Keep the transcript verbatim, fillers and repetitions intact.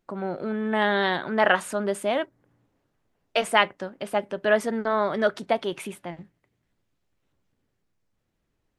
como una, una razón de ser. Exacto, exacto, pero eso no, no quita que existan.